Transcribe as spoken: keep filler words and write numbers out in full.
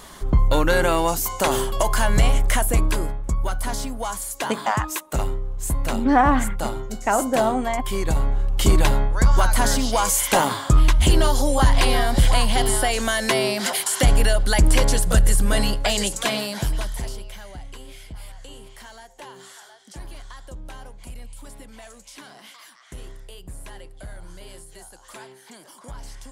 俺らはスターお金稼ぐ私はスタースタースタースターcaldão, né? Kira, Kira, Watashi wa star. He know who I am, ain't had to say my name. Stack it up like Tetris, but this money ain't a game. Watashi kawaii, e kalata. Drinking out the bottle, getting twisted, Maruchan. Big exotic Hermes, this a crack. Hmm. Watch